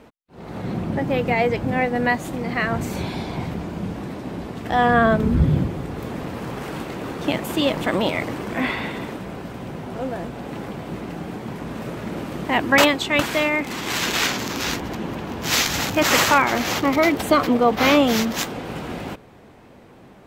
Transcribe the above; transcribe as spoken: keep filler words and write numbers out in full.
Okay guys, ignore the mess in the house. Um, can't see it from here. Hold on. That branch right there hit the car. I heard something go bang.